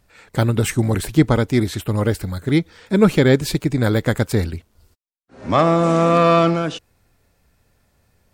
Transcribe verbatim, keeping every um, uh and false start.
κάνοντας χιουμοριστική παρατήρηση στον Ορέστη Μακρύ, ενώ χαιρέτησε και την Αλέκα Κατσέλη. Μάνα...